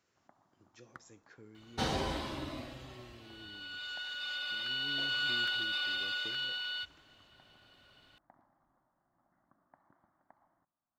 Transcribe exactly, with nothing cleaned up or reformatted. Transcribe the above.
Jobs and career. Okay.